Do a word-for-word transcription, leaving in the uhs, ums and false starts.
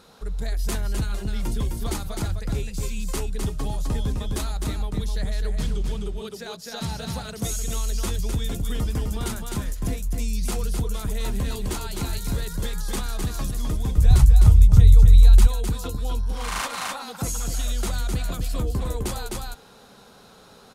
For the past nine and I don't leave till five. I got the A C broken, the boss killing my vibe. Damn, I wish I had a window, wonder what's outside. I try to make an honest living with a criminal mind. Take these orders with my head held high. Eyes red, big smile, this is do or die. Only J O B I know is a one point five. I'ma take my shit and ride, make my soul worldwide.